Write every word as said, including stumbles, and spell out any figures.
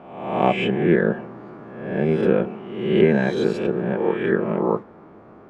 option here. I need to gain access to the network here when I work.